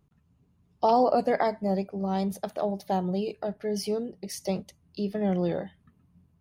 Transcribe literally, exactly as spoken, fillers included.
All other agnatic lines of the old family are presumed extinct even earlier.